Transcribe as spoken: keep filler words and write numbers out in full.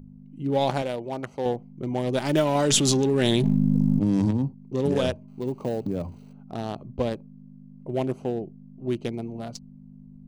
you all had a wonderful Memorial Day. I know ours was a little rainy, mm-hmm. a little yeah. wet, a little cold, yeah. uh, but a wonderful weekend nonetheless.